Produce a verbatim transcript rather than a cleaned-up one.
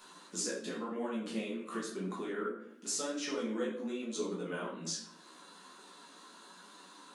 The September morning came, crisp and clear, the sun showing red gleams over the mountains.